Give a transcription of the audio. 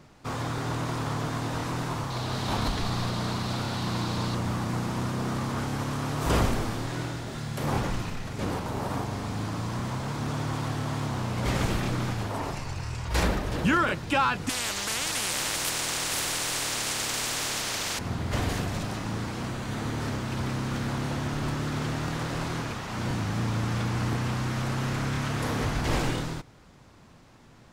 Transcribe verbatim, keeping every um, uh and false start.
You're a goddamn